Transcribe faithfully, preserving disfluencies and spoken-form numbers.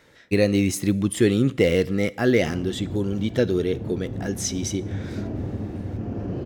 grandi distribuzioni interne alleandosi con un dittatore come al-Sisi.